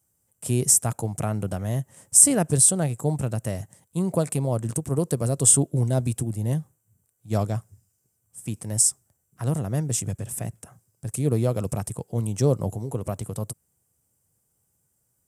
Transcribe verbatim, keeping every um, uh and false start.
che sta comprando da me, se la persona che compra da te, in qualche modo il tuo prodotto è basato su un'abitudine, yoga, fitness, allora la membership è perfetta, perché io lo yoga lo pratico ogni giorno o comunque lo pratico tot